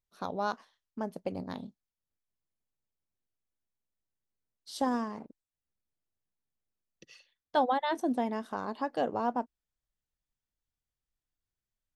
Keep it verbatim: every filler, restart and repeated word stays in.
ค่ะว่ามันจะเป็นยังไงใช่แต่ว่าน่าสนใจนะคะถ้าเกิดว่าแบบ